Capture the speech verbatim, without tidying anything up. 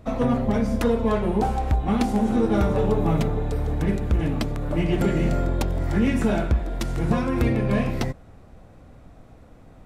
పరిస్థితుల పాటు మన సంస్థల సపోర్ట్ మాకు నేను మీకు చెప్పేది అనిల్ సార్ ప్రధానంగా ఏంటంటే